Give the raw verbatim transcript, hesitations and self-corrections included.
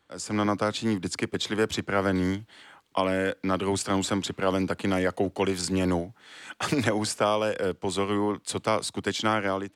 Jsem na natáčení vždycky pečlivě připravený, ale na druhou stranu jsem připraven taky na jakoukoliv změnu a neustále pozoruju, co ta skutečná realita